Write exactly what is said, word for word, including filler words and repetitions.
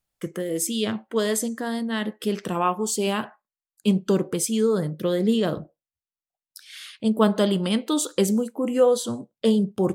que te decía puede desencadenar que el trabajo sea entorpecido dentro del hígado. En cuanto a alimentos, es muy curioso e importante